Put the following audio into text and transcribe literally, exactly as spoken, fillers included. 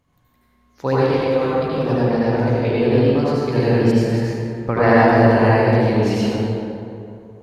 Fue director y colaborador de periódicos y revistas, programas de radio y televisión.